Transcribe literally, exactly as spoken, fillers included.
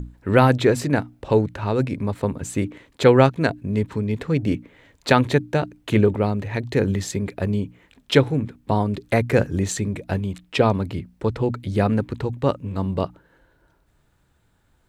ꯔꯥꯖ꯭ꯌ ꯑꯁꯤꯅ ꯐꯧ ꯊꯥꯕꯒꯤ ꯃꯐꯝ ꯑꯁꯤ ꯆꯥꯎꯔꯥꯛꯅ ꯅꯤꯐꯨ ꯅꯤꯊꯣꯏꯗꯤ ꯆꯥꯡꯆꯠꯇ ꯀꯤꯂꯣꯒ꯭ꯔꯥꯝ ꯍꯦꯛꯇꯔ ꯂꯤꯁꯤꯡ ꯑꯅꯤ ꯆꯍꯨꯝ ꯄꯥꯎꯟꯗ ꯑꯦꯀꯔ ꯂꯤꯁꯤꯡ ꯑꯅꯤ ꯆꯥꯝꯃꯒꯤ ꯄꯣꯠꯊꯣꯛ ꯌꯥꯝꯅ ꯄꯨꯊꯣꯛꯄ ꯉꯝꯕ